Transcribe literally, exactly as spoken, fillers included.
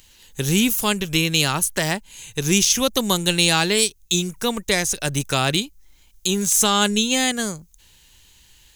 Refund देने आस्तै रिश्वत मंगने आह्‌ले इन्कम टैक्स अधिकारी इन्सान नेईं हैन।